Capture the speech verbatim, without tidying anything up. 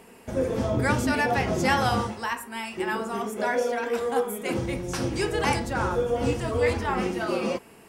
Girl showed up at Jello last night and I was all starstruck on stage. You did a good job. You did a great job with Jello.